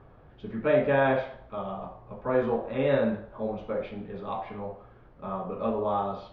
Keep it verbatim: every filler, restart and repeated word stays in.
So if you're paying cash, uh, appraisal and home inspection is optional, uh, but otherwise